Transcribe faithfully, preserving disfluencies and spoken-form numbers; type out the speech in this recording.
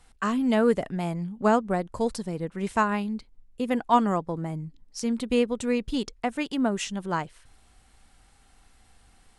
I know that men, well-bred, cultivated, refined, even honorable men, seem to be able to repeat every emotion of life.